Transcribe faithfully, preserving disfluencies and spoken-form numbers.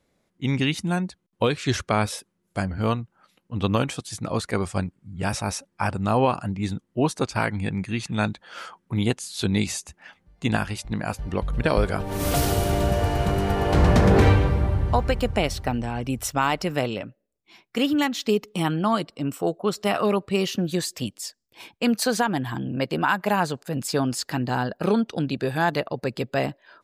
in Griechenland. Euch viel Spaß beim Hören unserer neunundvierzigsten Ausgabe von Yassas Adenauer an diesen Ostertagen hier in Griechenland. Und jetzt zunächst die Nachrichten im ersten Block mit der Olga. O P K P-Skandal, die zweite Welle. Griechenland steht erneut im Fokus der europäischen Justiz. Im Zusammenhang mit dem Agrarsubventionsskandal rund um die Behörde O P K P